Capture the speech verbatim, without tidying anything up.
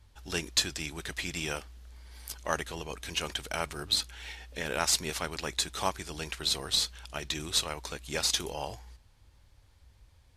link to the Wikipedia article about conjunctive adverbs, and it asks me if I would like to copy the linked resource. I do, so I will click yes to all.